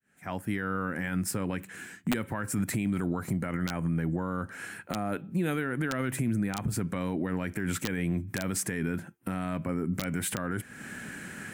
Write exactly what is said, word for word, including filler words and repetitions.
healthier, and so like you have parts of the team that are working better now than they were. Uh, you know, there there are other teams in the opposite boat where like they're just getting devastated uh, by the, by their starters.